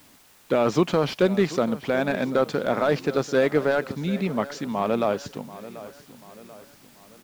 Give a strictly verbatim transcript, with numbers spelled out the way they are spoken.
Da Sutter ständig seine Pläne änderte, erreichte das Sägewerk nie die maximale Leistung.